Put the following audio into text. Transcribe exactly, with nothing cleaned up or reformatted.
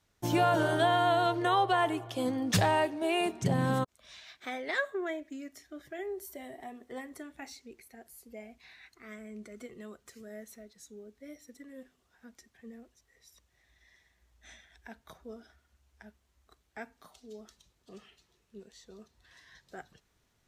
Your love, nobody can drag me down. Hello my beautiful friends. So um, London Fashion Week starts today and I didn't know what to wear, so I just wore this. I don't know how to pronounce this. Aqua, aqua, aqua. Oh, I'm not sure, but